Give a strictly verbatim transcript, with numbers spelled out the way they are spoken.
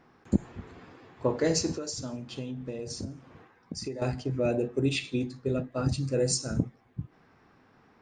Qualquer situação que a impeça será arquivada por escrito pela parte interessada.